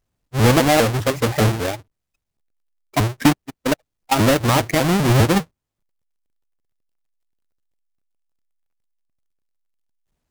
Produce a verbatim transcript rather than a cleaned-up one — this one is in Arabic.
ولا مسلسل حلو يعني. في عملت معاك يعني وهذا